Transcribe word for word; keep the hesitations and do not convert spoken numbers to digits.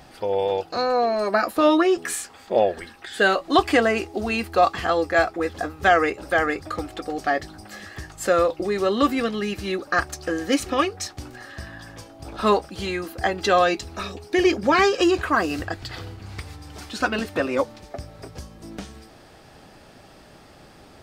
for... Oh, about four weeks. Four weeks. So luckily we've got Helga with a very, very comfortable bed. So we will love you and leave you at this point. Hope you've enjoyed... Oh, Billy, why are you crying? Just let me lift Billy up.